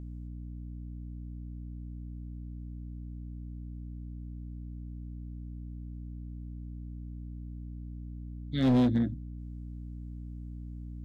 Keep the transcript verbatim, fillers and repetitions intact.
हुँ, हुँ, हुँ।